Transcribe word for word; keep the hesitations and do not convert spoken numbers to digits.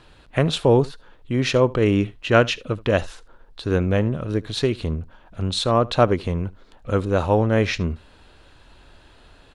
Henceforth you shall be judge of death to the men of the Kosekin and Sar Tabakin over the whole nation.